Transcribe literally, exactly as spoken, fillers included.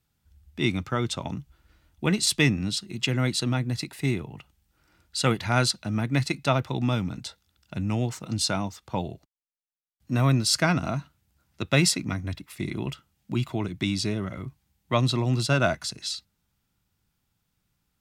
being a proton, when it spins, it generates a magnetic field. So it has a magnetic dipole moment, a north and south pole. Now in the scanner, the basic magnetic field, we call it B zero, runs along the z-axis.